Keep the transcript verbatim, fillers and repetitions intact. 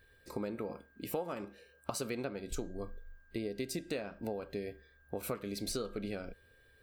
kommandoer i forvejen, og så venter man i to uger. Det, det er tit der, hvor, at, hvor folk der ligesom sidder på de her